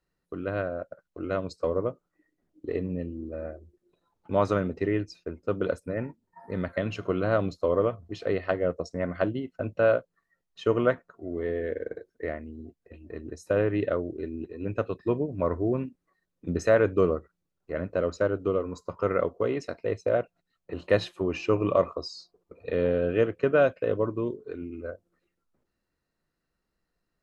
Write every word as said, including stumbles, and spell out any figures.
كلها كلها مستوردة، لأن ال- معظم الماتيريالز في الطب الأسنان ما كانش كلها مستوردة، مفيش أي حاجة تصنيع محلي. فأنت شغلك ويعني السالري أو ال- اللي أنت بتطلبه مرهون بسعر الدولار. يعني أنت لو سعر الدولار مستقر أو كويس هتلاقي سعر الكشف والشغل أرخص. آه، غير كده هتلاقي برضو ال-